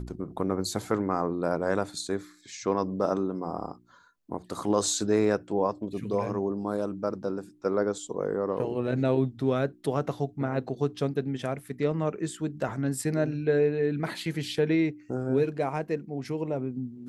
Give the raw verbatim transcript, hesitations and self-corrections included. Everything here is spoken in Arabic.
كنا بنسافر مع العيلة في الصيف، الشنط بقى اللي ما ما بتخلصش ديت، وقطمة الظهر شغلانه والمية الباردة اللي في التلاجة الصغيرة و... شغلانه وانتوا هات وهات اخوك معاك وخد شنطه مش عارف إيه. يا نهار اسود، ده احنا نسينا ال- المحشي في الشاليه، آه. وارجع هات الم- وشغله